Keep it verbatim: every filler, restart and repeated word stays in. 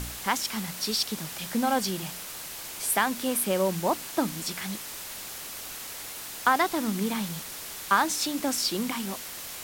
確かな知識とテクノロジーで資産形成をもっと身近に。あなたの未来に安心と信頼を。